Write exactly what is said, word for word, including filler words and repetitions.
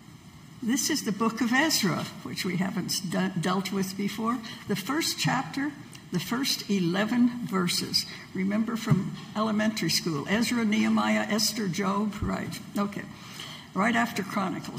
This is the book of Ezra, which we haven't de- dealt with before. The first chapter, the first eleven verses. Remember from elementary school, Ezra, Nehemiah, Esther, Job, right? Okay. Right after Chronicles.